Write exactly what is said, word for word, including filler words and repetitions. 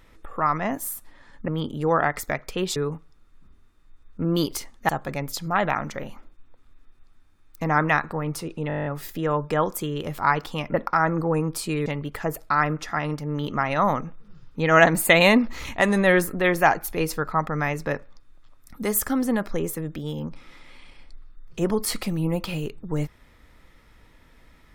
promise to meet your expectation, meet that up against my boundary. And I'm not going to, you know, feel guilty if I can't, but I'm going to, and because I'm trying to meet my own. You know what I'm saying? And then there's there's that space for compromise. But this comes in a place of being able to communicate with